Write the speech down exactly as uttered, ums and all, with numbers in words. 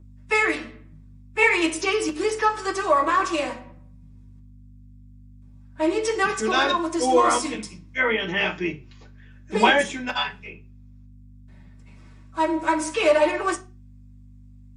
Mary! Mary, it's Daisy. Please come to the door. I'm out here. I need to know what's going on with this lawsuit. I'm going to be very unhappy. Please. Why aren't you knocking? I'm, I'm scared. I don't know what's...